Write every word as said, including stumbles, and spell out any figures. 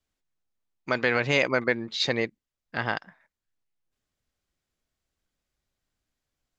มันเป็นประเทศมันเป็นชนิดอ่ะฮะ